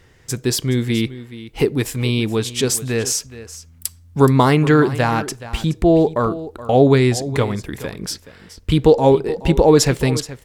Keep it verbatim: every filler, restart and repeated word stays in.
that this movie hit with me was just this reminder that people are always going through things. People al- people always have things